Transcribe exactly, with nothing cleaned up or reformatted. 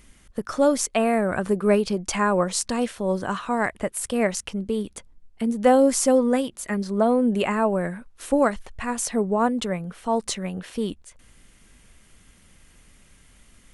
The close air of the grated tower stifled a heart that scarce can beat, and though so late and lone the hour, forth pass her wandering, faltering feet.